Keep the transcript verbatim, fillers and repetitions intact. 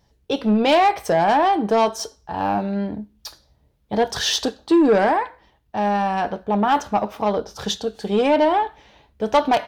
ik merkte dat, um, ja, dat structuur, uh, dat planmatig, maar ook vooral het gestructureerde, dat dat mij